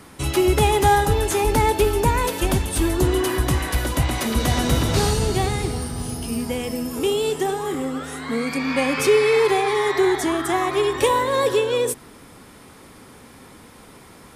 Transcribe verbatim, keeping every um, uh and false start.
그댄 언제나 빛나겠죠. 그럴 건가요? 그대를 믿어요. 모든 배들에도 제자리가 있어.